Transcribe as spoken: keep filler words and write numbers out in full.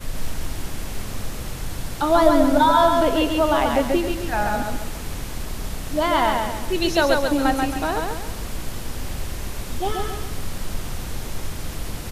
Oh, I love the Equalizer, the T V show. Yeah, T V show with Queen Latifah. Yeah.